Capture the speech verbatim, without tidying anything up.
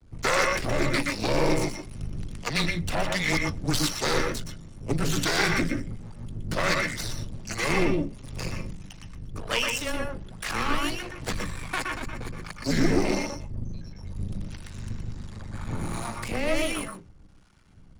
That kind of love. I mean, talking with respect, understanding, kindness, you know? Glacier? Kind? Yeah. Okay.